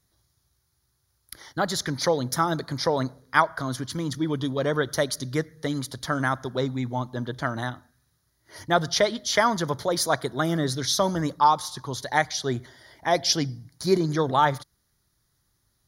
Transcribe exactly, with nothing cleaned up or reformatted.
Not just controlling time, but controlling outcomes, which means we will do whatever it takes to get things to turn out the way we want them to turn out. Now, the ch- challenge of a place like Atlanta is there's so many obstacles to actually, actually getting your life.